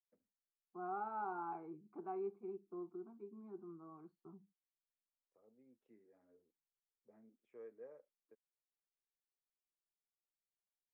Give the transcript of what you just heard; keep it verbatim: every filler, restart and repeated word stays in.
Vay, bu kadar yetenekli olduğunu bilmiyordum doğrusu. Tabii ki yani ben şöyle